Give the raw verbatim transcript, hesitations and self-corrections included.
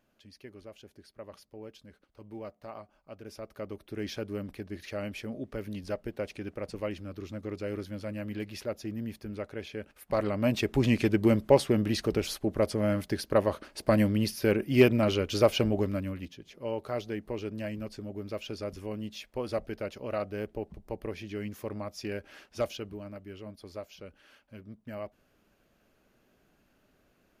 Czyńskiego zawsze w tych sprawach społecznych to była ta adresatka, do której szedłem, kiedy chciałem się upewnić, zapytać, kiedy pracowaliśmy nad różnego rodzaju rozwiązaniami legislacyjnymi w tym zakresie w parlamencie. Później, kiedy byłem posłem, blisko też współpracowałem w tych sprawach z panią minister i jedna rzecz, zawsze mogłem na nią liczyć. O każdej porze dnia i nocy mogłem zawsze zadzwonić, po, zapytać o radę, po, poprosić o informacje. Zawsze była na bieżąco, zawsze miała